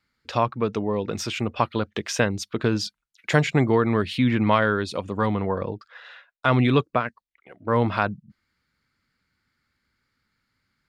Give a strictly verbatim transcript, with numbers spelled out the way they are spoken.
talk about the world in such an apocalyptic sense, because Trenchard and Gordon were huge admirers of the Roman world. And when you look back, Rome had